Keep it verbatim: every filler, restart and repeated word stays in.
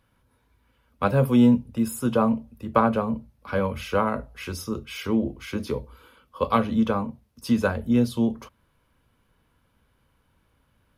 马太福音第四章、第八章，还有十二、十四、十五、十九和二十一章，记载耶稣